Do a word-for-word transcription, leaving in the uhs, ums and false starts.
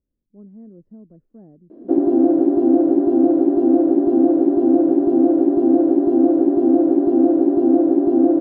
One hand was held by Fred.